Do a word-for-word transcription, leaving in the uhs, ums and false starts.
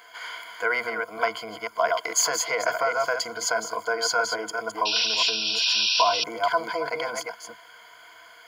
They're even making, like it says here, a further thirteen percent of those surveyed and the poll commissioned by the Campaign Against